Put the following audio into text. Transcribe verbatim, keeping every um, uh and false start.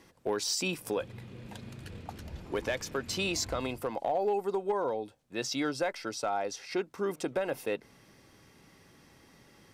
or C-Flick. With expertise coming from all over the world, this year's exercise should prove to benefit